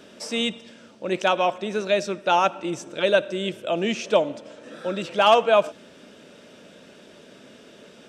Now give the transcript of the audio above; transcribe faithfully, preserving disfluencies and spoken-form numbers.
sieht. Und ich glaube, auch dieses Resultat ist relativ ernüchternd. Und ich glaube, auf